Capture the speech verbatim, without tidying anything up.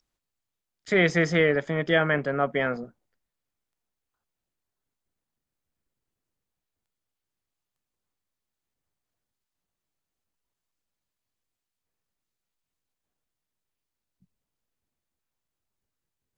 Sí, sí, sí, definitivamente, no pienso.